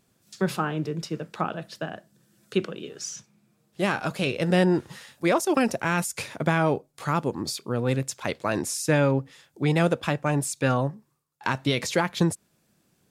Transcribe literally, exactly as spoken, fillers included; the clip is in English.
refined into the product that people use. Yeah, okay. And then we also wanted to ask about problems related to pipelines. So we know the pipelines spill at the extraction